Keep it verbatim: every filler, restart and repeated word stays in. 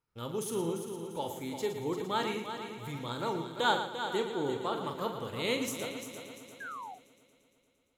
हांगा बसून कॉफयेचे घोंट मारीत विमानां उडटात तें पळोवपाक म्हाका बरें दिसता.